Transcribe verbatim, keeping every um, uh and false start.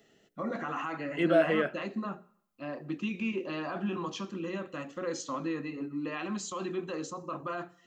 اقول لك على حاجه، ايه احنا بقى اللعيبه هي؟ بتاعتنا آه، بتيجي آه، قبل الماتشات اللي هي بتاعت فرق السعوديه دي، الاعلام السعودي بيبدا يصدر بقى